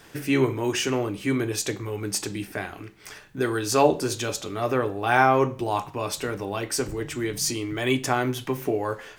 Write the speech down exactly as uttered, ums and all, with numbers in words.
few emotional and humanistic moments to be found. The result is just another loud blockbuster, the likes of which we have seen many times before,